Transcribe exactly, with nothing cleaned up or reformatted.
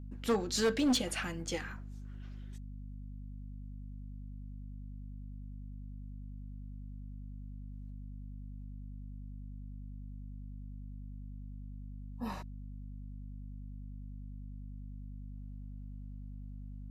组织并且参加。